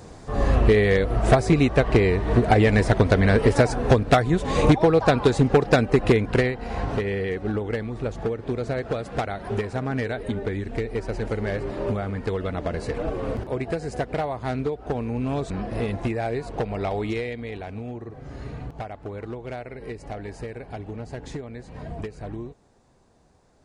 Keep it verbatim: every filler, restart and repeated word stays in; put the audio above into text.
Eh, facilita que hayan esa contaminación, esos contagios, y por lo tanto es importante que entre eh, logremos las coberturas adecuadas para de esa manera impedir que esas enfermedades nuevamente vuelvan a aparecer. Ahorita se está trabajando con unas entidades como la O I M, la N U R, para poder lograr establecer algunas acciones de salud.